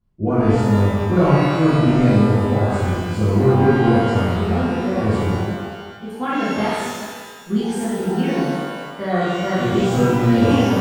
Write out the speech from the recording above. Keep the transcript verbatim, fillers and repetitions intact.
What is the, well, we're beginning with fall season, so we're, we're real excited about it. Yes, ma'am. It's one of the best weeks of the year. The, the, It certainly is.